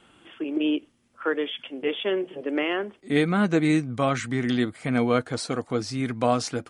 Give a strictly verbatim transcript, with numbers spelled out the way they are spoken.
meet Kurdish conditions and demands. ئێمە دەبێت باش بیری لێ بکەنەوە کە سەرۆکوەزیر باس لە